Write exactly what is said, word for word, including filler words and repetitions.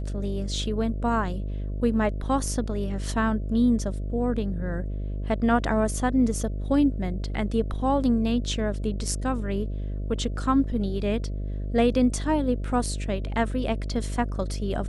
softly as she went by, we might possibly have found means of boarding her, had not our sudden disappointment and the appalling nature of the discovery which accompanied it laid entirely prostrate every active faculty of